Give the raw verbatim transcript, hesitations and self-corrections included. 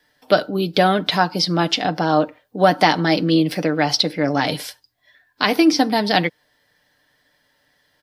but we don't talk as much about what that might mean for the rest of your life. I think sometimes under